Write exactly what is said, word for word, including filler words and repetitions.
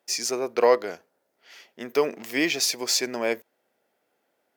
precisa da droga. Então veja se você não é